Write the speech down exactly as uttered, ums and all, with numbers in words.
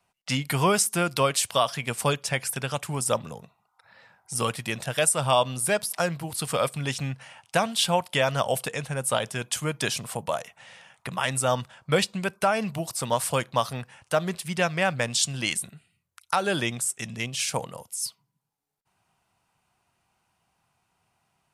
Die größte deutschsprachige Volltext-Literatursammlung. Solltet ihr Interesse haben, selbst ein Buch zu veröffentlichen, dann schaut gerne auf der Internetseite Tradition vorbei. Gemeinsam möchten wir dein Buch zum Erfolg machen, damit wieder mehr Menschen lesen. Alle Links in den Shownotes.